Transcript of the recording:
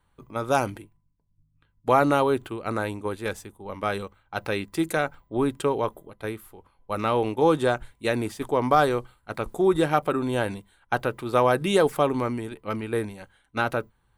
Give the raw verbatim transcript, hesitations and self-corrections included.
madhambi. Bwana wetu anaingojea siku ambayo ataitika wito wa wataifu wanaongoja, yani siku ambayo atakuja hapa duniani, atatuzawadia ufalme wa milenia na